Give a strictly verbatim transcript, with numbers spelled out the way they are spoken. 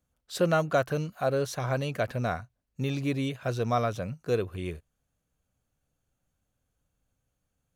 सोनाब गाथोन आरो साहानि गाथोनआ नीलगिरि हाजोमालाजों गोरोबहैयो।